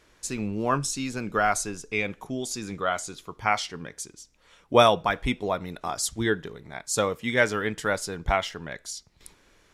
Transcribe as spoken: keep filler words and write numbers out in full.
warm season grasses and cool season grasses for pasture mixes. Well, by people, I mean us. We're doing that. So if you guys are interested in pasture mix,